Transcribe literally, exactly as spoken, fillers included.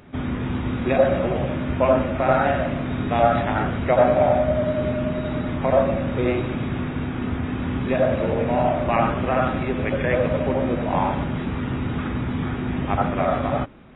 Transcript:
และคนตายตาฉางจอมคนปีและตัวมอบางครั้งที่ไปใช้กับคนอื่นอ่อนอัตรา